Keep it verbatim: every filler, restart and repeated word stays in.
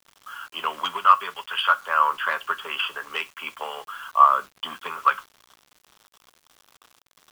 You know, we would not be able to shut down transportation and make people uh, do things like